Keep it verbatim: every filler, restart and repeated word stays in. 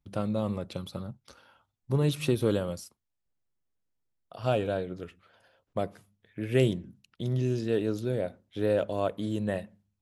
Bir tane daha anlatacağım sana. Buna hiçbir şey söyleyemezsin. Hayır hayır dur. Bak, rain. İngilizce yazılıyor ya. R A I N.